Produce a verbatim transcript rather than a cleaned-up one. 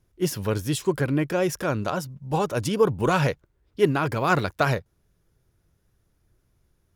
اس ورزش کو کرنے کا اس کا انداز بہت عجیب اور برا ہے۔ یہ ناگوار لگتا ہے۔